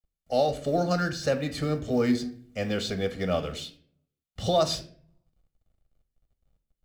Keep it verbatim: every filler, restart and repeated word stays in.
all four hundred seventy-two employees and their significant others, plus